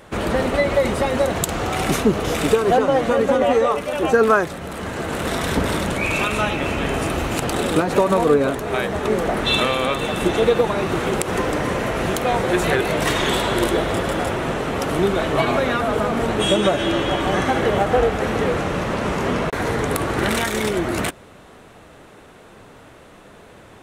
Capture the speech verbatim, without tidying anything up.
चल भाई फ्लैश कौन करो यार चल भाई